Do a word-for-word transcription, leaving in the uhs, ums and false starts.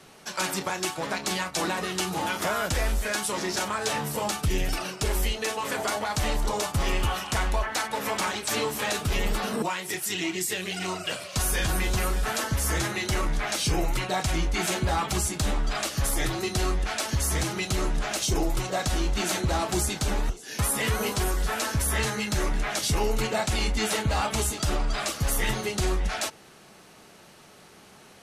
Anti-panique, contact, il y a qu'on l'a des limons. Femme, femme, changer jamais l'aide, font pied. Confinement, fait pas quoi vivre, copier. Capop, capop, faut Haïti, on fait le bien. Wine, c'est tiré, c'est mignon. C'est mignon, c'est mignon. Show me that it is in the pussy too. C'est mignon, c'est mignon. Show me that it is in the pussy too. C'est mignon, c'est mignon. Show me that it is in the pussy too. C'est mignon.